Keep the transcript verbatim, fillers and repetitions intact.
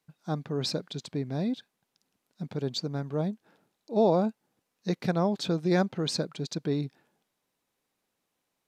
AMPA receptors to be made and put into the membrane, or it can alter the AMPA receptors to be